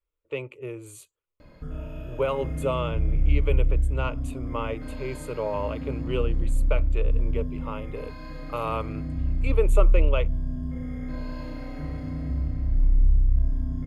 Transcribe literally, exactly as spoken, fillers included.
think is well done, even if it's not to my taste at all. I can really respect it and get behind it. Um, even something like